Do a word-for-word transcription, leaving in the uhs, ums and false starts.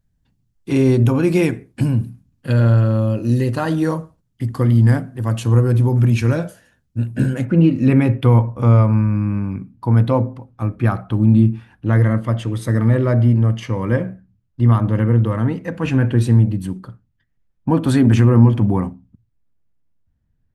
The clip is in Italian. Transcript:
E dopodiché eh, le taglio piccoline, le faccio proprio tipo briciole e quindi le metto ehm, come top al piatto. Quindi la gra- faccio questa granella di nocciole, di mandorle, perdonami, e poi ci metto i semi di zucca. Molto semplice, però è molto buono.